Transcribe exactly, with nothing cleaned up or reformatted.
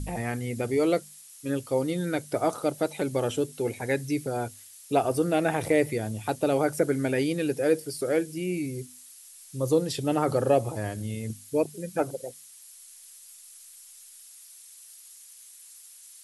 يعني ده بيقول لك من القوانين إنك تأخر فتح الباراشوت والحاجات دي، فلا أظن أنا هخاف يعني، حتى لو هكسب الملايين اللي اتقالت في السؤال دي ما أظنش إن أنا هجربها يعني، برضه إن أنت هتجربها.